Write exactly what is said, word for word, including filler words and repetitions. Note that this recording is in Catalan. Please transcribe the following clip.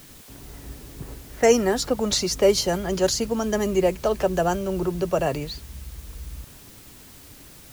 Feines que consisteixen a exercir comandament directe al capdavant d'un grup d'operaris.